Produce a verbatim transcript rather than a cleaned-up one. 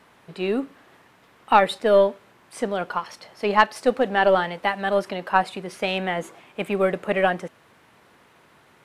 do are still similar cost. So you have to still put metal on it. That metal is going to cost you the same as if you were to put it onto